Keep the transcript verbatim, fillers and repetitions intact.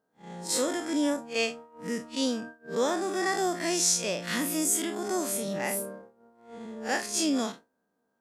消毒によって物品、ドアノブなどを介して感染することを防ぎます。ワクチンの